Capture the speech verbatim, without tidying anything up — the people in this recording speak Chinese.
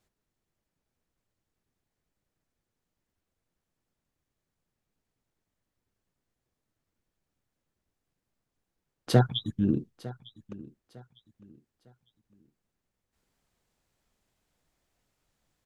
这样是这样是这样是这样是